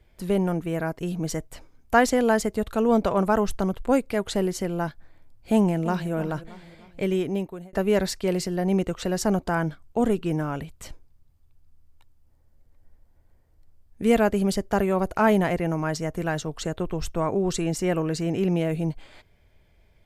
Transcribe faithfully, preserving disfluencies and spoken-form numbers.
vennonvieraat ihmiset tai sellaiset, jotka luonto on varustanut poikkeuksellisilla hengenlahjoilla, eli niin kuin heitä vieraskielisellä nimityksellä sanotaan, originaalit. Vieraat ihmiset tarjoavat aina erinomaisia tilaisuuksia tutustua uusiin sielullisiin ilmiöihin,